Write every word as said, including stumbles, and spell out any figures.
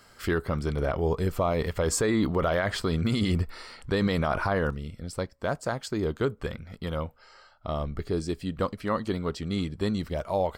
fear comes into that. Well, if I if I say what I actually need, they may not hire me. And it's like, that's actually a good thing, you know, um, because if you don't, if you aren't getting what you need, then you've got all